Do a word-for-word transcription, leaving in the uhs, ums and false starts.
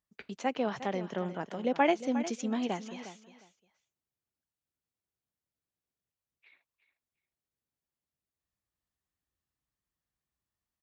pizza que va a estar dentro de un rato. ¿Le parece? Muchísimas gracias.